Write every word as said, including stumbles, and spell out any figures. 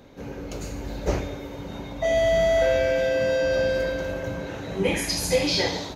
Next station,